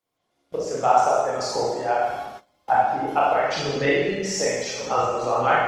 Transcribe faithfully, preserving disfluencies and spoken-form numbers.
Você basta apenas copiar aqui a partir do meio vinte e sete, que nós vamos lá no